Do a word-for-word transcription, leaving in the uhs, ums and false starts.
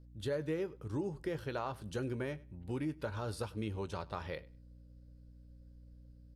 جے دیو روح کے خلاف جنگ میں بری طرح زخمی ہو جاتا ہے۔